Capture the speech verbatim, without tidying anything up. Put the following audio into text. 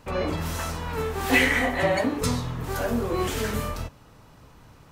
And I'm going to